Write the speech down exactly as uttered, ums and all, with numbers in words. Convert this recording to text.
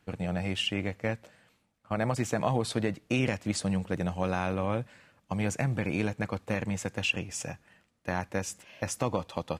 törni a nehézségeket, hanem azt hiszem ahhoz, hogy egy érett viszonyunk legyen a halállal, ami az emberi életnek a természetes része. Tehát ezt, ezt tagadhatatlan.